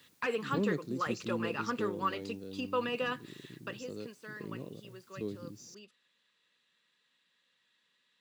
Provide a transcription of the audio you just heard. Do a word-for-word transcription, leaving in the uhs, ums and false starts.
I think Hunter liked Omega. Hunter wanted to keep Omega, but his concern when he was going to leave